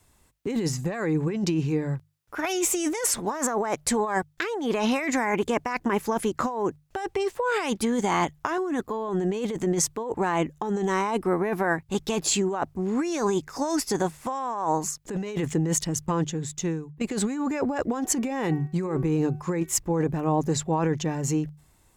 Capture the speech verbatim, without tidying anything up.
It is very windy here. Gracie, this was a wet tour. I need a hairdryer to get back my fluffy coat. But before I do that, I want to go on the Maid of the Mist boat ride on the Niagara River. It gets you up really close to the falls. The Maid of the Mist has ponchos too, because we will get wet once again. You are being a great sport about all this water, Jazzy.